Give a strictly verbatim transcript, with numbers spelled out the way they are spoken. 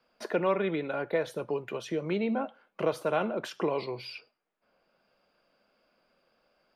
que no arribin a aquesta puntuació mínima restaran exclosos.